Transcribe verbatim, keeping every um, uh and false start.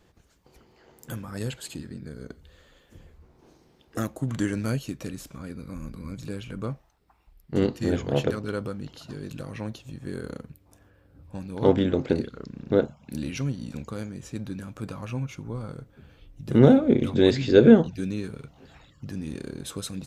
un mariage, parce qu'il y avait une, un couple de jeunes mariés qui était allé se marier dans un, dans un village là-bas, qui Mmh, était ouais, je me rappelle. originaire de là-bas, mais qui avait de l'argent, qui vivait euh, en En Europe. ville, en Et pleine. euh, Ouais. les gens, ils ont quand même essayé de donner un peu d'argent, tu vois. euh, Ils Ouais, donnaient, ouais, ils genre, donnaient ce qu'ils avaient, ils, hein. ils donnaient, euh, ils donnaient euh, soixante-dix